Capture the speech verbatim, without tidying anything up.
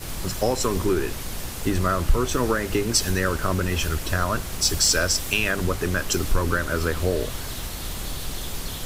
was also included. These are my own personal rankings, and they are a combination of talent, success, and what they meant to the program as a whole.